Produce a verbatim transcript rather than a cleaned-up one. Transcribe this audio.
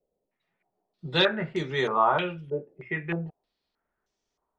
Then he realized that he didn't